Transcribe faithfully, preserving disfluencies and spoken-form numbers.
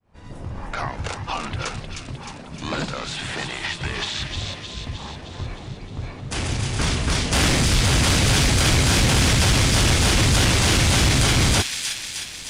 Come, Hunter. Let us finish this.